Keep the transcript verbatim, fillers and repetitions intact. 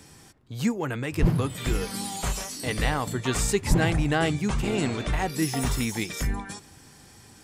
You want to make it look good. And now for just six ninety-nine you can with AddVision T V.